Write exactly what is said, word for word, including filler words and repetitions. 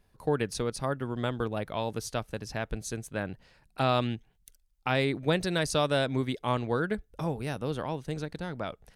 recorded, so it's hard to remember like all the stuff that has happened since then. Um, I went and I saw the movie Onward. Oh, yeah, those are all the things I could talk about.